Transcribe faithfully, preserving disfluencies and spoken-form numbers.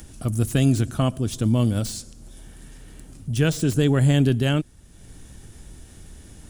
of the things accomplished among us, just as they were handed down